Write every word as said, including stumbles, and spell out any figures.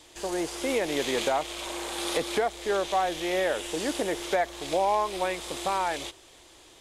Actually see any of the dust. It just purifies the air. So you can expect long lengths of time